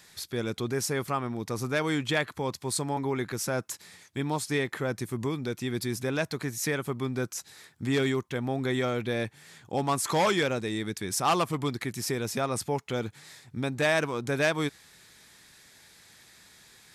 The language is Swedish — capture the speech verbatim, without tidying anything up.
spelet, och det ser jag fram emot. Alltså det var ju jackpot på så många olika sätt. Vi måste ge cred till förbundet givetvis. Det är lätt att kritisera förbundet. Vi har gjort det, många gör det, och man ska göra det givetvis. Alla förbund kritiseras i alla sporter, men där, det där var ju